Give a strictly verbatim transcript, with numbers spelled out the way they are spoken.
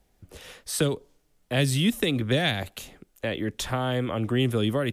So as you think back at your time on Greenville, you've already